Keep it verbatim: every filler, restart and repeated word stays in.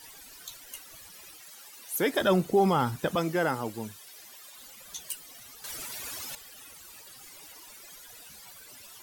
Sai ka ɗan koma ta ɓangaren hagun.